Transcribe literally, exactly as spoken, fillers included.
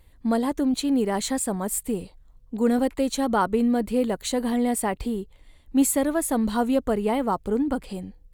मला तुमची निराशा समजतेय. गुणवत्तेच्या बाबींमध्ये लक्ष घालण्यासाठी मी सर्व संभाव्य पर्याय वापरून बघेन.